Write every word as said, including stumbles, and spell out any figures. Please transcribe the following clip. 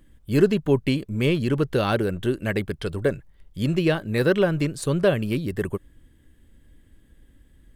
இறுதிப் போட்டி மே இருபத்து ஆறு அன்று நடைபெற்றதுடன், இந்தியா நெதர்லாந்தின் சொந்த அணியை எதிர்கொண்டது.